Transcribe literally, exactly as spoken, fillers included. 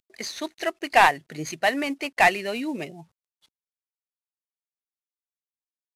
es subtropical, principalmente cálido y húmedo.